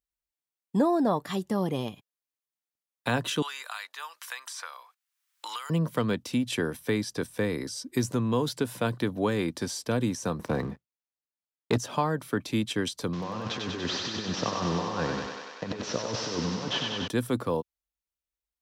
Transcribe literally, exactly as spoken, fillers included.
脳の回答例。Actually, I don't think so. Learning from a teacher face-to-face is the most effective way to study something. It's hard for teachers to monitor their students online, and it's also much more difficult